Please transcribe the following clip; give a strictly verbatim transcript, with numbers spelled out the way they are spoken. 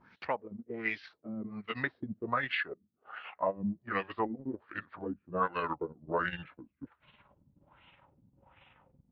problem is um, the misinformation. Um, you know, there's a lot of information out there about range, but just